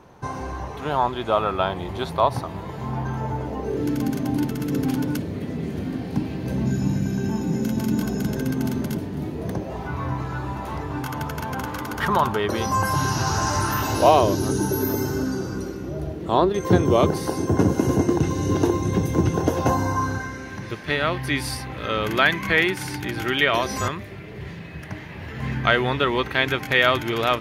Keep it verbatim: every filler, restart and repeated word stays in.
three hundred dollar line is just awesome. Come on, baby. Wow. one hundred ten bucks. The payout is uh, line pays is really awesome. I wonder what kind of payout we'll have